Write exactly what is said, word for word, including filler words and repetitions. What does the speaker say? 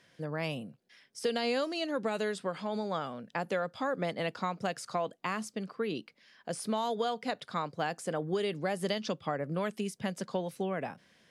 in the rain. So Naomi and her brothers were home alone at their apartment in a complex called Aspen Creek, a small, well-kept complex in a wooded residential part of northeast Pensacola, Florida.